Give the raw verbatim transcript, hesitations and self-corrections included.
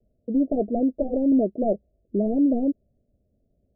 फाटल्यान कारण म्हटल्यार ल्हान ल्हान